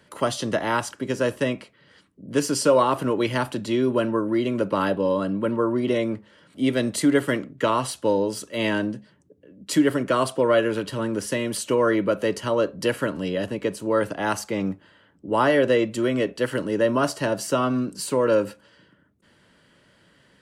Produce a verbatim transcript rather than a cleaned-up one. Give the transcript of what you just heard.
question to ask, because I think this is so often what we have to do when we're reading the Bible and when we're reading even two different Gospels and two different Gospel writers are telling the same story, but they tell it differently. I think it's worth asking, why are they doing it differently? They must have some sort of